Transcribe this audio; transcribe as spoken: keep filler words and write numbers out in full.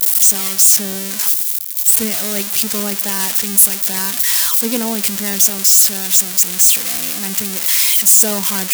ourselves to like people like that, things like that. We can only compare ourselves to ourselves yesterday, and I think it's so hard